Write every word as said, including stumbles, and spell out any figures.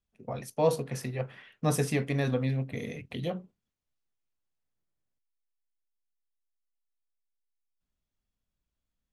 o al esposo, qué sé yo. No sé si opinas lo mismo que, que yo.